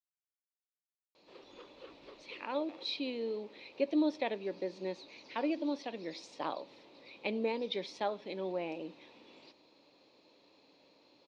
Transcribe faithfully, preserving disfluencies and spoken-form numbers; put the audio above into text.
How to get the most out of your business, how to get the most out of yourself, and manage yourself in a way